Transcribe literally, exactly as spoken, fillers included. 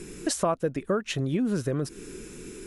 It's thought that the urchin uses them as